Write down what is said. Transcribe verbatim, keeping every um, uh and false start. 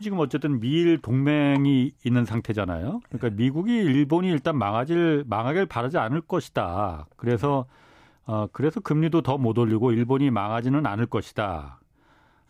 지금 어쨌든 미일 동맹이 있는 상태잖아요. 그러니까 미국이 일본이 일단 망하질 망하길 바라지 않을 것이다. 그래서 어 그래서 금리도 더 못 올리고 일본이 망하지는 않을 것이다.